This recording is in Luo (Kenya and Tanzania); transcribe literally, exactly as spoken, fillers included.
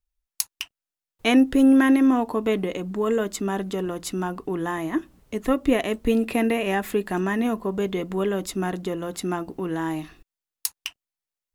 En piny mane ma ok obedo e bwo loch mar joloch mag Ulaya? Ethiopia e piny kende e Afrika mane ok obedo e bwo loch mar joloch mag Ulaya.